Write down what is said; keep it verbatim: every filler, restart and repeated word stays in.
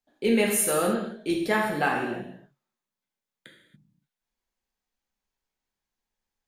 Emerson et Carlyle.